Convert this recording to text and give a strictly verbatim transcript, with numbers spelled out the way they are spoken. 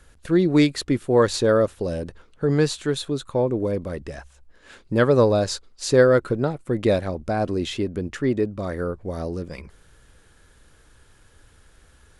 Three weeks before Sarah fled, her mistress was called away by death. Nevertheless, Sarah could not forget how badly she had been treated by her while living.